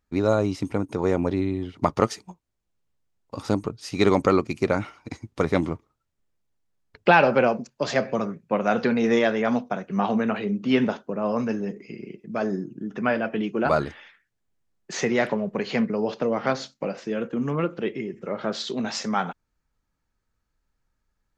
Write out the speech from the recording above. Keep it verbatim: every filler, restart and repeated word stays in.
vida y simplemente voy a morir más próximo. Por ejemplo, si quiero comprar lo que quiera, por ejemplo. Claro, pero, o sea, por, por darte una idea, digamos, para que más o menos entiendas por a dónde le- eh, va el, el tema de la película, Vale. sería como, por ejemplo, vos trabajas, para darte un número, tra- eh, trabajas una semana.